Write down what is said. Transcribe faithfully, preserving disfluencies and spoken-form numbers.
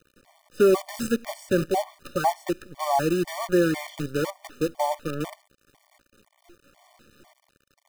So this is a simple, classic variety of variations of football term.